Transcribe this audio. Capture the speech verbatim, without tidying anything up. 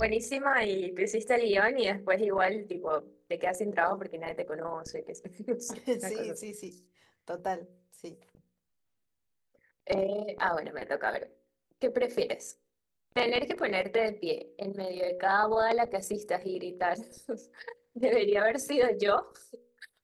buenísima y te hiciste el guión y después igual, tipo, te quedas sin trabajo porque nadie te conoce, que no sé, una Sí, cosa así. sí, sí, total, sí. Eh, ah, bueno, me toca ver. ¿Qué prefieres? ¿Tener que ponerte de pie en medio de cada boda a la que asistas y gritar, debería haber sido yo?